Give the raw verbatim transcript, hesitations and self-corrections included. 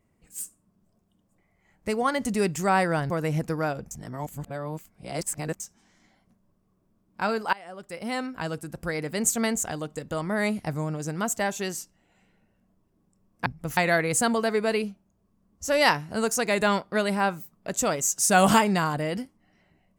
They wanted to do a dry run before they hit the road. Yeah, it's kind of. I would. I looked at him. I looked at the parade of instruments. I looked at Bill Murray. Everyone was in mustaches. I'd already assembled everybody. So yeah, it looks like I don't really have a choice. So I nodded.